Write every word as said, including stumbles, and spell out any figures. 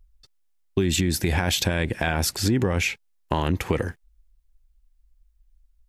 please use the hashtag AskZBrush on Twitter.